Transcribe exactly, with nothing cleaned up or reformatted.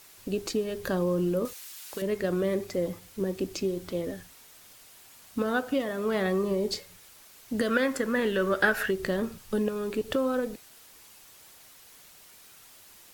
gitye ka olo kwede gamente ma gitye tela. Mwaka pyera ang'wen ang'ech, gamente ma ilobo Afrika onongo gituro